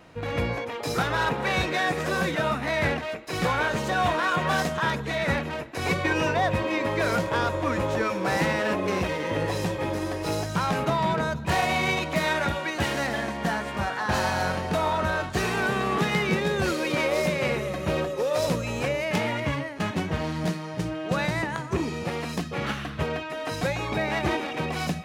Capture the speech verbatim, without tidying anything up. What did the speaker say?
Run my fingers through your hair, gonna show how much I care. If you let me, girl, I'll put your man ahead. I'm gonna take care of business, that's what I'm gonna do with you, yeah. Oh yeah. Well, ooh, baby.